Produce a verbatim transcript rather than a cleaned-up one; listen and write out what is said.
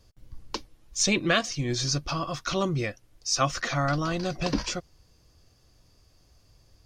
Saint Matthews is a part of Columbia, South Carolina metropolitan statistical area.